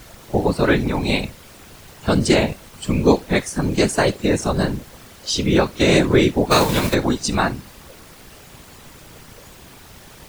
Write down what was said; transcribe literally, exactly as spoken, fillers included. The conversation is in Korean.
보고서를 인용해 현재 중국 백삼 개 사이트에서는 십이억 개의 웨이보가 운영되고 있지만